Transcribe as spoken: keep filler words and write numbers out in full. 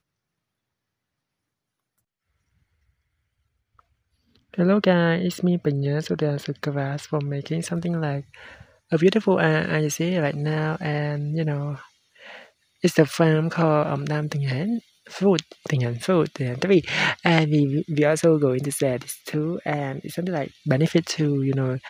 Hello guys, it's me Panya. Today I'm so class for making something like a beautiful art I see right now, and you know it's a farm called um, Nam Tình Hán food, Tình Hán food, Tình Hán three, and we we also going to say this too, and it's something like benefit to you know